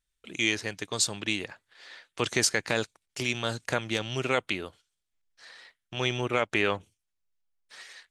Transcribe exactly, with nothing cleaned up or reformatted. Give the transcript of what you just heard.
y ves gente con sombrilla, porque es que acá el clima cambia muy rápido, muy, muy rápido.